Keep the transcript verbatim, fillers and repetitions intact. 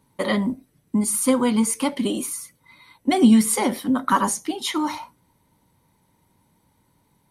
rah nessawal-as Kapris, ma d Yusef neqqar-as Pinčuḥ.